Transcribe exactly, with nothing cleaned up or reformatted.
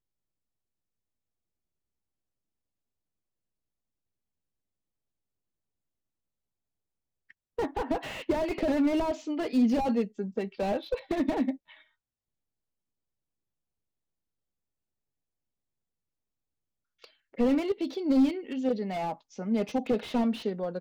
Yani karameli aslında icat ettin tekrar. Karameli peki neyin üzerine yaptın? Ya çok yakışan bir şey bu arada.